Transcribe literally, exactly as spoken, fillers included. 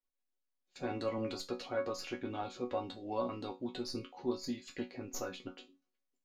Veränderungen des Betreibers Regionalverband Ruhr an der Route sind kursiv gekennzeichnet.